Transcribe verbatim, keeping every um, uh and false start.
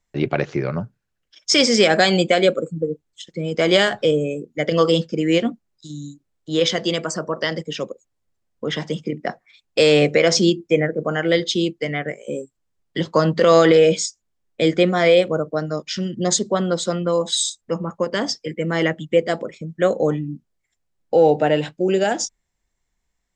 allí parecido, ¿no? Sí, sí, sí, acá en Italia, por ejemplo, yo estoy en Italia, eh, la tengo que inscribir y, y ella tiene pasaporte antes que yo, por ejemplo, porque ya está inscripta. Eh, pero sí, tener que ponerle el chip, tener eh, los controles, el tema de, bueno, cuando, yo no sé cuándo son dos, dos mascotas, el tema de la pipeta, por ejemplo, o, el- o para las pulgas,